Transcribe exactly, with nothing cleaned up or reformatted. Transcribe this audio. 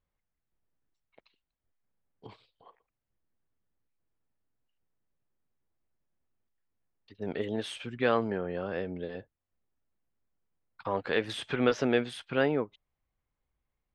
Bizim elini süpürge almıyor ya Emre. Kanka evi süpürmesem evi süpüren yok.